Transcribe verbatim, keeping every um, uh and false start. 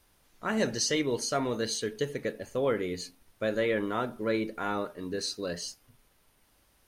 I have disabled some of the certificate authorities, but they are not grayed out in this list.